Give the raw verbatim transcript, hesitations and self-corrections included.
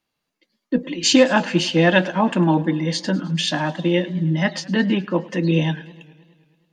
De plysje advisearret automobilisten om saterdei net de dyk op te gean.